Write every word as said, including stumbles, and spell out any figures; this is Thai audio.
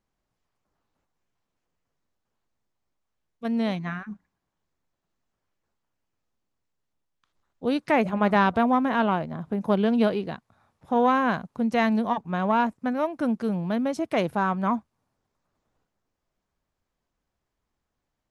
มันเหนื่อยนะอุ้ยไก่ธรรมดาแป้งว่าไม่อร่อยนะเป็นคนเรื่องเยอะอีกอ่ะเพราะว่าคุณแจงนึกออกไหมว่ามันต้องกึ่งกึ่งมันไม่ใช่ไก่ฟาร์มเนาะ